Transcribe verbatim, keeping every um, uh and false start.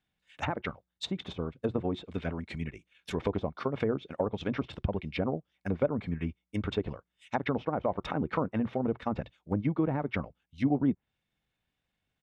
The Havoc Journal seeks to serve as the voice of the veteran community through a focus on current affairs and articles of interest to the public in general and the veteran community in particular. Havoc Journal strives to offer timely, current, and informative content. When you go to Havoc Journal, you will read